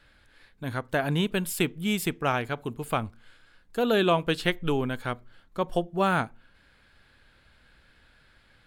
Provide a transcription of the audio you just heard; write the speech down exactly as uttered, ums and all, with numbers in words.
นะครับแต่อันนี้เป็นสิบ ยี่สิบรายครับคุณผู้ฟังก็เลยลองไปเช็คดูนะครับก็พบว่า